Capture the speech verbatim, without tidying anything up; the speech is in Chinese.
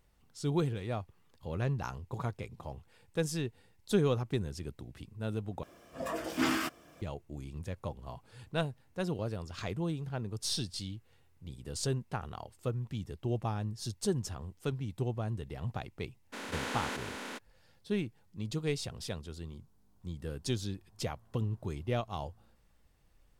是为了要让人更加健康，但是最后它变成这个毒品，那这不管要五营在讲哈。那但是我要讲是海洛因它能够刺激你的身大脑分泌的多巴胺是正常分泌多巴胺的两百倍，很大倍，所以你就可以想象，就是你你的就是假崩鬼了后，